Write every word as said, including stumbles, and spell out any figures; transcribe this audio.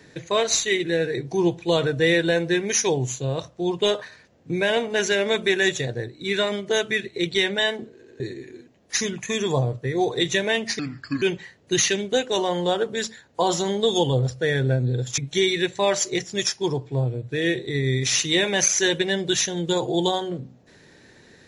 fars şeyləri, qrupları dəyərləndirmiş olsaq, burada mənim nəzərimə belə gəlir. İranda bir egemen e, kültür vardı. O egemen kültürün dışında qalanları biz azınlıq olaraq dəyərləndiririk. Qeyri-fars etnik qruplarıdır. E, Şiə məzhəbinin dışında olan